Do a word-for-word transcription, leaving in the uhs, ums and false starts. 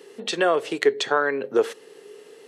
to know if he could turn the